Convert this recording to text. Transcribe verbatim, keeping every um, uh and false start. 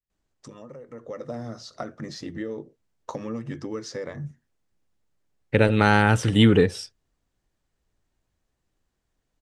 ¿Tú no re- recuerdas al principio cómo los youtubers eran? Eran más libres.